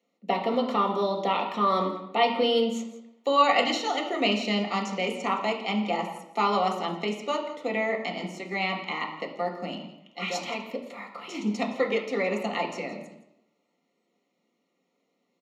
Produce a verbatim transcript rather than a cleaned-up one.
becca mccomble dot com. Bye, Queens. For additional information on today's topic and guests, follow us on Facebook, Twitter, and Instagram at Fit for a Queen. And Hashtag Fit for a Queen. Don't forget to rate us on iTunes.